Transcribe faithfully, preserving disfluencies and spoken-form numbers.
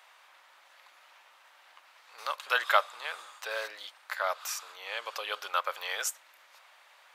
No, delikatnie, delikatnie, bo to jodyna pewnie jest.